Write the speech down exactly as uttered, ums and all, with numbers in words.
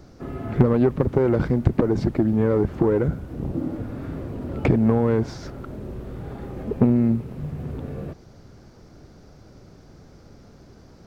La mayor parte de la gente parece que viniera de fuera, que no es un